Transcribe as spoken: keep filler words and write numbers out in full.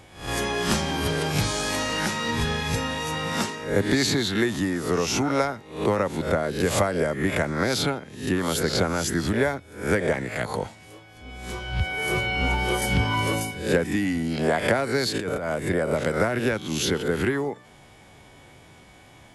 Επίσης λίγη δροσούλα, τώρα που τα κεφάλια μπήκαν μέσα και είμαστε ξανά στη δουλειά, δεν κάνει κακό. Γιατί οι λιακάδες και τα τριανταπεντάρια του Σεπτεμβρίου